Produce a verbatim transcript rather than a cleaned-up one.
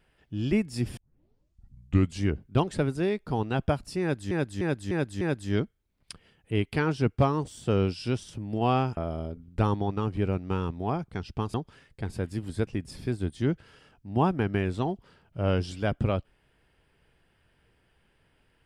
l'édifice de Dieu. Donc, ça veut dire qu'on appartient à Dieu, à Dieu, à Dieu, à Dieu, à Dieu. Et quand je pense euh, juste moi, euh, dans mon environnement à moi, quand je pense, non, quand ça dit « vous êtes l'édifice de Dieu », moi, ma maison, euh, je la protège.